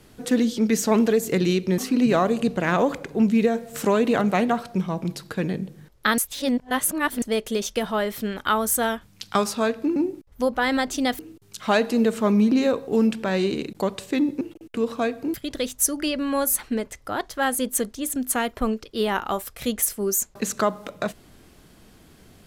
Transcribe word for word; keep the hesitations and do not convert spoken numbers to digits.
Natürlich ein besonderes Erlebnis. Viele Jahre gebraucht, um wieder Freude an Weihnachten haben zu können. Anstchen, das hat wirklich geholfen, außer aushalten. Wobei Martina Halt in der Familie und bei Gott finden, durchhalten. Friedrich zugeben muss, mit Gott war sie zu diesem Zeitpunkt eher auf Kriegsfuß. Es gab